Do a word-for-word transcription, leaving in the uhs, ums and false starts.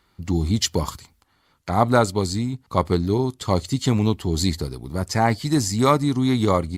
دو هیچ باختیم. قبل از بازی کاپلو تاکتیکمون رو توضیح داده بود و تأکید زیادی روی یارگیری